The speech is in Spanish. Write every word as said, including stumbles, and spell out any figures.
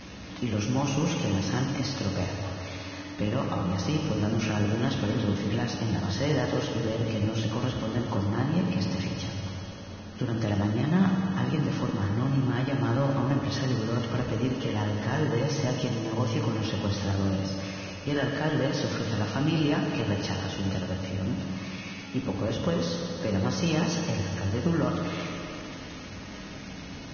y los Mossos que las han estropeado. Pero aún así podrán usar algunas para introducirlas en la base de datos y ver que no se corresponden con nadie que esté fichando. Durante la mañana, alguien de forma anónima ha llamado a una empresa de Burgos para pedir que el alcalde sea quien negocie con los secuestradores. Y el alcalde se ofrece a la familia, que rechaza su intervención. Y poco después, Pere Macias, el alcalde de Olot,